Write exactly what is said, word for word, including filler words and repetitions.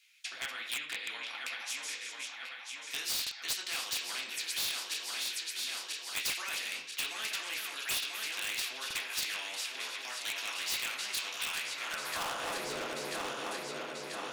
Wherever you get your podcasts. This is the Dallas Morning News. It's Friday, July twenty-first. Today's forecast calls for partly cloudy skies with a high of